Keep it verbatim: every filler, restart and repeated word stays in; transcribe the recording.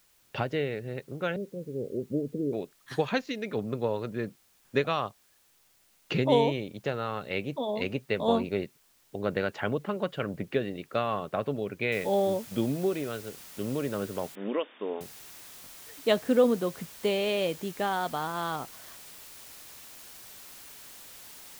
과제에 응가를 해 가지고 어 뭐 어떻게 뭐 뭐 할 수 있는 게 없는 거야. 근데 내가 어. 괜히 있잖아. 애기 어. 애기 때 뭐 어. 이게 뭔가 내가 잘못한 것처럼 느껴지니까 나도 모르게 눈 어. 눈물이 나면서 눈물이 나면서 막 울었어. 야 그러면 너 그때 네가 막